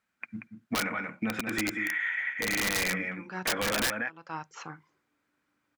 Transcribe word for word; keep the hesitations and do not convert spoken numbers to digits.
Bueno, bueno, no sé si eh, te acordarás la tazza.